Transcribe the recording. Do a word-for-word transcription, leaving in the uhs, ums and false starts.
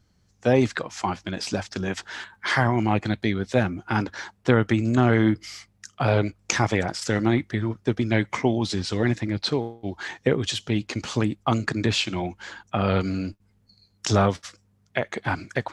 They've got five minutes left to live. How am I going to be with them? And there would be no um, caveats. There might be there'd be no clauses or anything at all. It would just be complete unconditional um, love, equ um, equity.